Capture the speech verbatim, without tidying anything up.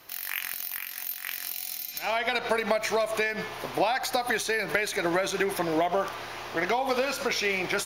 Now I got it pretty much roughed in. The black stuff you're seeing is basically the residue from the rubber. We're gonna go over this machine just